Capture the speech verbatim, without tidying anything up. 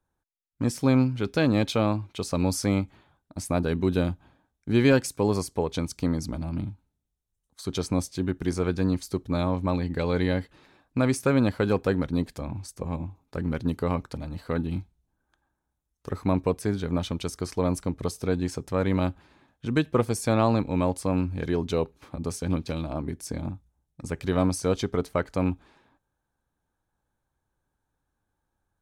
Myslím, že to je niečo, čo sa musí a snáď aj bude vyvíjať spolu so spoločenskými zmenami. V súčasnosti by pri zavedení vstupného v malých galériách na vystavenie chodil takmer nikto, z toho takmer nikoho, kto na ne chodí. Trochu mám pocit, že v našom československom prostredí sa tvárime, že byť profesionálnym umelcom je real job a dosiahnuteľná ambícia. Zakrývame si oči pred faktom,